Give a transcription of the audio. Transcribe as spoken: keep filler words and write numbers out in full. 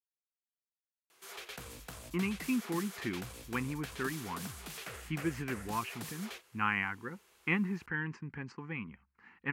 In eighteen forty-two, when he was thirty-one, he visited Washington, Niagara, and his parents in Pennsylvania, and